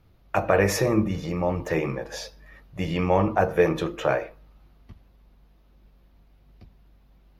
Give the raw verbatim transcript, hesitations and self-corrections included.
Aparece en Digimon Tamers, Digimon Adventure Tri.